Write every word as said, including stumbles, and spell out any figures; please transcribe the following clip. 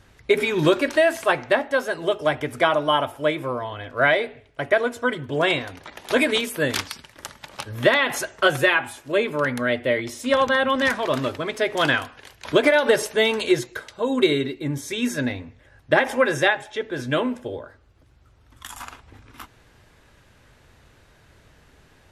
If you look at this, like, that doesn't look like it's got a lot of flavor on it, right? Like, that looks pretty bland. Look at these things. That's a Zapp's flavoring right there. You see all that on there? Hold on, look, let me take one out. Look at how this thing is coated in seasoning. That's what a Zapp's chip is known for.